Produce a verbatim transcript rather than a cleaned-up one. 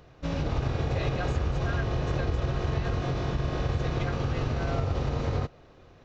Ok, gas costante, distanza da fermo, seguiamo nel